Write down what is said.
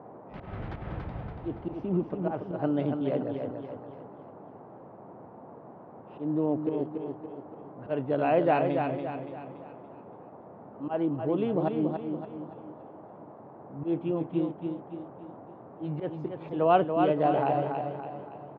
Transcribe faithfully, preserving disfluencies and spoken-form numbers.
ये किसी भी प्रकार सहन नहीं किया जा सकता। हिंदुओं के घर जलाए जा रहे हैं, हमारी भोली भाली बेटियों की इज्जत से खिलवाड़ किया जा रहा है।